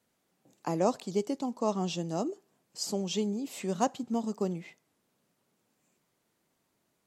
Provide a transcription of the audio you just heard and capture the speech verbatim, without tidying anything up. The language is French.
Alors qu'il était encore un jeune homme, son génie fut rapidement reconnu.